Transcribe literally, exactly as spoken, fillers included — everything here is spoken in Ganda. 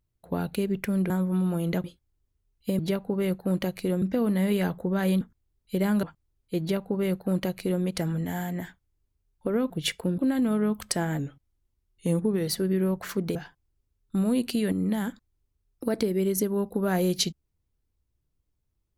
kwaka ebitundu nvu mu mwenda ejja kuba ekunta kilo mpewo nayo yakubaayo era nga ejja kuba ekunta kilomita munaana. Olw'okukikumi kuna n'olwokutaano enkuba esuubirwa okufudde. Mu wiiki yonna wateeberezebwa okubaayo eki